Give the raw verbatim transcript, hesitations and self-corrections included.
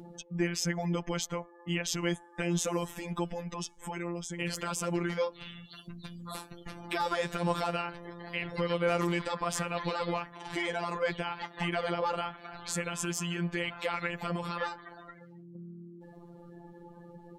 del segundo puesto, y a su vez tan solo cinco puntos fueron los en ¿Estás aburrido? Cabeza mojada. El juego de la ruleta pasará por agua. Gira la ruleta, tira de la barra. Serás el siguiente cabeza mojada.